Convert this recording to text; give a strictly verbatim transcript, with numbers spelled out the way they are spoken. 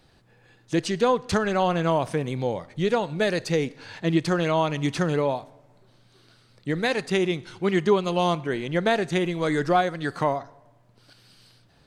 that you don't turn it on and off anymore. You don't meditate and you turn it on and you turn it off. You're meditating when you're doing the laundry, and you're meditating while you're driving your car.